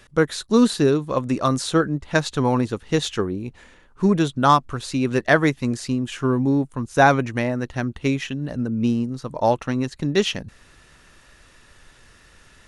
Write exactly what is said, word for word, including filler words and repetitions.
But exclusive of the uncertain testimonies of history, who does not perceive that everything seems to remove from savage man the temptation and the means of altering his condition?